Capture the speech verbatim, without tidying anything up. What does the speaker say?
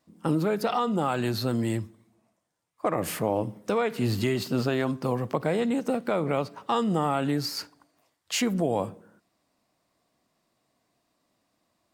а называется анализами. Хорошо, давайте здесь назовем тоже. Покаяние – это как раз анализ чего?